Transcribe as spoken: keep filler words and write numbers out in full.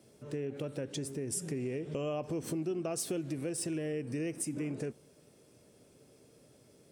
De toate aceste scrieri, aprofundând astfel diversele direcții de interpretare.